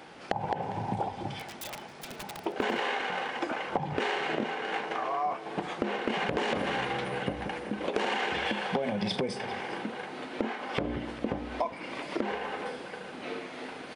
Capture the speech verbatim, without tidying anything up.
Bueno, dispuesto.